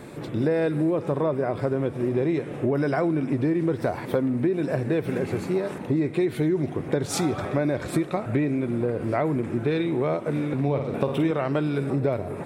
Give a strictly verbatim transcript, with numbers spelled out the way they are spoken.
لا المواطن راضي على الخدمات الإدارية ولا العون الإداري مرتاح. فمن بين الأهداف الأساسية هي كيف يمكن ترسيخ مناخ ثقة بين العون الإداري والمواطن، تطوير عمل الإدارة.